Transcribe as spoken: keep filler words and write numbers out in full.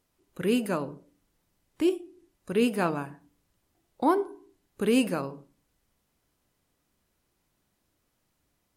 Прыгал. Ты прыгала. Он прыгал.